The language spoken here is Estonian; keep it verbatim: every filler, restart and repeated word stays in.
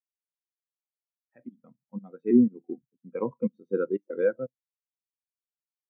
Häbiga on aga selline lugu, et mida rohkem sa seda teistega jagad,